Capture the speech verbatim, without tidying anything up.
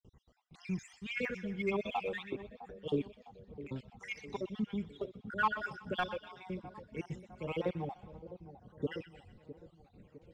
extremo